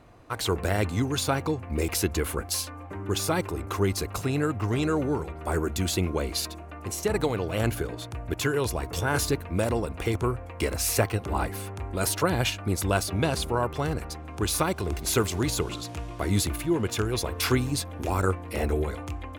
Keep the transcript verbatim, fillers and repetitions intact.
box or bag you recycle makes a difference. Recycling creates a cleaner, greener world by reducing waste. Instead of going to landfills, materials like plastic, metal, and paper get a second life. Less trash means less mess for our planet. Recycling conserves resources by using fewer materials like trees, water, and oil.